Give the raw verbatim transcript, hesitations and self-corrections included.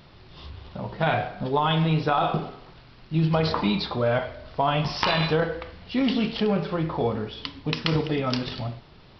Okay, line these up. Use my speed square. Find center. It's usually two and three quarters, which will be on this one.